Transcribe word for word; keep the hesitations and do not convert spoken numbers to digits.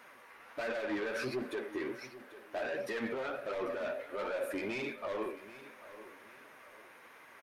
per a diversos objectius. Per exemple, per al de redefinir el